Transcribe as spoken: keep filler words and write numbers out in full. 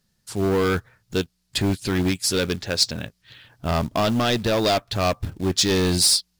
for the two, three weeks that I've been testing it. Um, on my Dell laptop, which is